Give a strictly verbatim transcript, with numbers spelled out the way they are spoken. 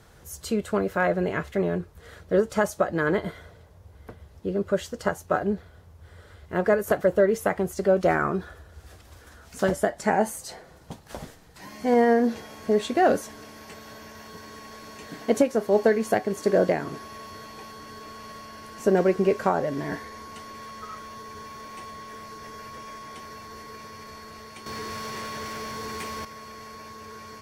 It's two twenty-five in the afternoon. There's a test button on it. You can push the test button. And I've got it set for thirty seconds to go down. So I set test, and there she goes. It takes a full thirty seconds to go down, so nobody can get caught in there.